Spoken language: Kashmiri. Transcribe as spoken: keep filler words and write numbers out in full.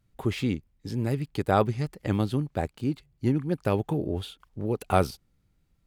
خوشی ز نوِ کتابہ ہیتھ ایمیزون پیکج ییٚمیک مےٚ توقع اوس ووت از۔